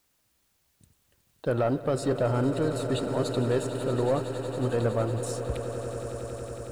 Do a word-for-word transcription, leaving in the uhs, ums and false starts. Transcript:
Der landbasierte Handel zwischen Ost und West verlor an Relevanz.